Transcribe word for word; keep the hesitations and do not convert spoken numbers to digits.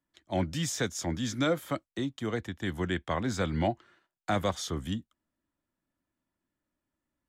en dix-sept cent dix-neuf et qui aurait été volé par les Allemands à Varsovie